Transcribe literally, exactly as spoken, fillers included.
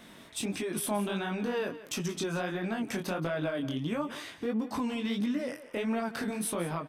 Çünkü son dönemde çocuk cezaevlerinden kötü haberler geliyor ve bu konuyla ilgili Emrah Kırımsoy